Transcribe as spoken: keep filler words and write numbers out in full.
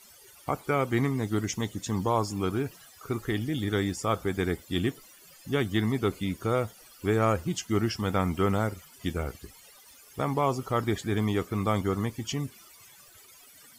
Hatta benimle görüşmek için bazıları kırk elli lirayı sarf ederek gelip ya yirmi dakika veya hiç görüşmeden döner giderdi. Ben bazı kardeşlerimi yakından görmek için